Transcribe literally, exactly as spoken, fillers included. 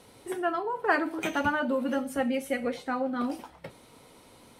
Eles ainda não compraram porque eu tava na dúvida, não sabia se ia gostar ou não.